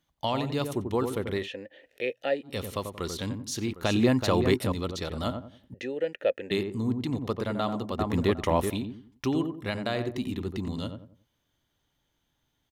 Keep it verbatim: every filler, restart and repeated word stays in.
all India football federation, A I F F president Shri Kalyan Chaubey എന്നിവർ ചേർന്ന് Durand കപ്പിന്റെ നൂറ്റി മുപ്പത്തിരണ്ടാമത് പതിപ്പിന്റെ ട്രോഫി ടൂർ രണ്ടായിരത്തി ഇരുപത്തിമൂന്ന്